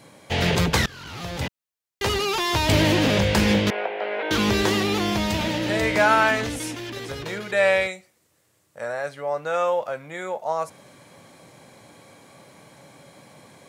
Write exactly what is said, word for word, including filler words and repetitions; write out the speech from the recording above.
Hey guys, it's a new day, and as you all know, a new awesome